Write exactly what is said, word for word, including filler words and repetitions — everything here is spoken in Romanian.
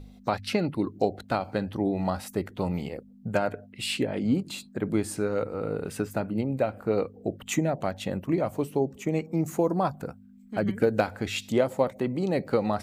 pacientul opta pentru mastectomie, dar și aici trebuie să, să stabilim dacă opțiunea pacientului a fost o opțiune informată. Adică dacă știa foarte bine că